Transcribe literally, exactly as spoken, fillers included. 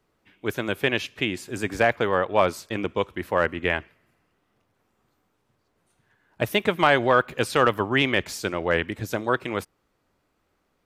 within the finished piece is exactly where it was in the book before I began. I think of my work as sort of a remix in a way, because I'm working with